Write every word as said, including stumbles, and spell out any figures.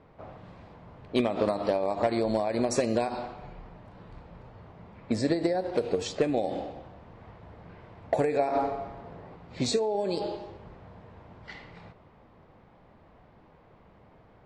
今となっては分かりようもありませんが、いずれであったとしても、これが非常に